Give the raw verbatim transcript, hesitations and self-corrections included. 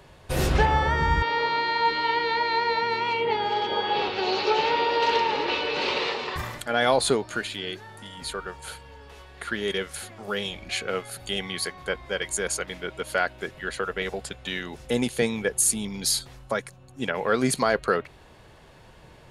And I also appreciate the sort of creative range of game music that, that exists. I mean, the, the fact that you're sort of able to do anything that seems like, you know, or at least my approach,